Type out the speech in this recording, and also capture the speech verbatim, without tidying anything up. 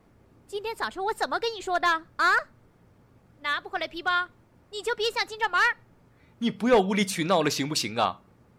今天早上我怎么跟你说的啊？拿不回来皮包，你就别想进这门。你不要无理取闹了，行不行啊？